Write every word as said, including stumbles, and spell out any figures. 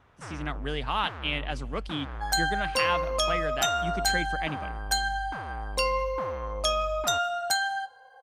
season out really hot, and as a rookie, you're going to have a player that you could trade for anybody.